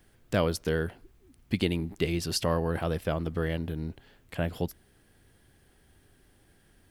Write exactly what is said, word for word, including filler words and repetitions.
that was their beginning days of Star Wars, how they found the brand and kind of hold